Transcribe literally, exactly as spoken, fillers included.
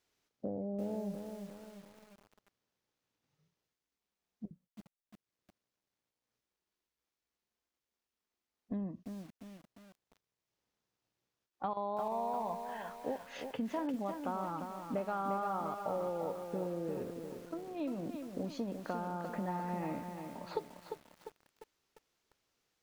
오. 음. 어, 어, 괜찮은 것 같다. 내가, 어, 그, 손님 오시니까 그날 소,